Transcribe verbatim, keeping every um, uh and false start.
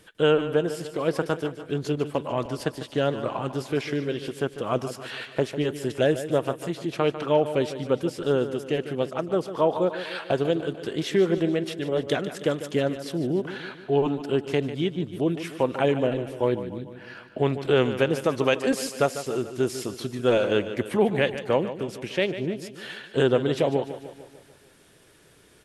äh, wenn es sich geäußert hat im, im Sinne von, oh, das hätte ich gern oder oh, das wäre schön, wenn ich das hätte, oh, das kann ich mir jetzt nicht leisten, da verzichte ich heute drauf, weil ich lieber das, äh, das Geld für was anderes brauche. Also wenn äh, ich höre den Menschen immer ganz, ganz gern zu und äh, kenne jeden Wunsch von all meinen Freunden. Und ähm, wenn es dann soweit ist, dass äh, das zu dieser äh, Gepflogenheit kommt, des Beschenkens, äh, dann bin ich aber